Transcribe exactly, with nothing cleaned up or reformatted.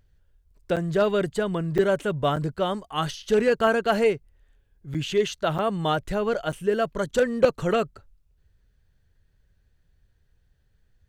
तंजावरच्या मंदिराचं बांधकाम आश्चर्यकारक आहे, विशेषतः माथ्यावर असलेला प्रचंड खडक.